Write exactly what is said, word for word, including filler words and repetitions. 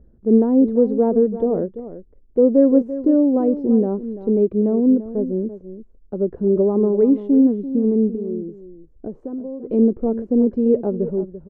The night was rather dark, though there was still light enough to make known the presence of a conglomeration of human beings assembled in the proximity of the hotel.